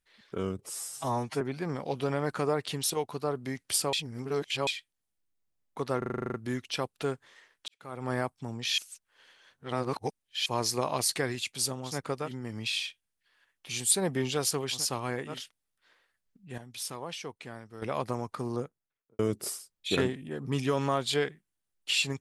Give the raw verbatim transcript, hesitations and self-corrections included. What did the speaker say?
Evet. Anlatabildim mi? O döneme kadar kimse o kadar büyük bir savaş, o kadar büyük çapta çıkarma yapmamış. Fazla asker hiçbir zaman ne kadar inmemiş. Düşünsene Birinci Dünya Savaşı'nda sahaya ilk, yani bir savaş yok yani böyle adam akıllı Evet. Yani şey, milyonlarca kişinin